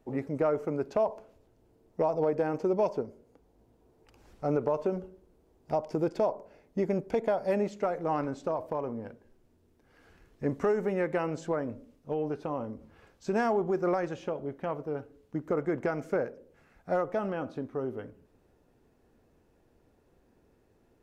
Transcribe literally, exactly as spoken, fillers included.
You can go from the top right the way down to the bottom, and the bottom up to the top. You can pick out any straight line and start following it. Improving your gun swing all the time. So now with the laser shot we've covered the, we've got a good gun fit. Our gun mount's improving.